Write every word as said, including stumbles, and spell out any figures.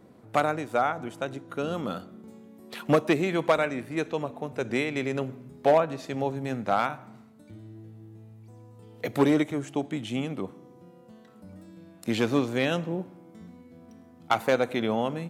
paralisado, está de cama. Uma terrível paralisia toma conta dele, ele não pode se movimentar. É por ele que eu estou pedindo. E Jesus, vendo a fé daquele homem,